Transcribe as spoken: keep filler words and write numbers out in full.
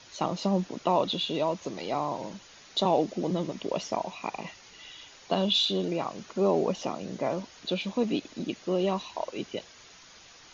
想象不到就是要怎么样照顾那么多小孩，但是两个我想应该就是会比一个要好一点。